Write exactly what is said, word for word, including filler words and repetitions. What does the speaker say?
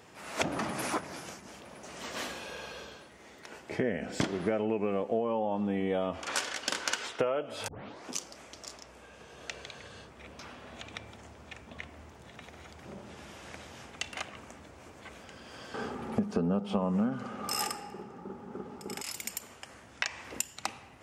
Okay, so we've got a little bit of oil on the uh, studs. Get the nuts on there.